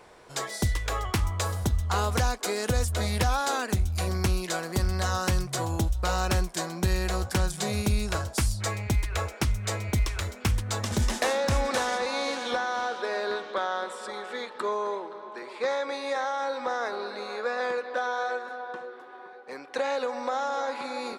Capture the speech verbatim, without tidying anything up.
Habrá que respirar y mirar bien adentro para entender otras vidas. En una isla del Pacífico dejé mi alma en libertad entre lo mágico